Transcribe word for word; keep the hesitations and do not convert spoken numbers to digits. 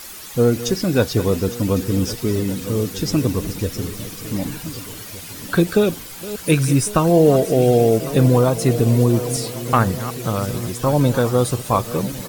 Ce senzație vă dați când vă întâlniți cu ei? Ce se întâmplă pe piața lui? Cred că exista o, o emulație de mulți ani. Existau oameni care vreau să facă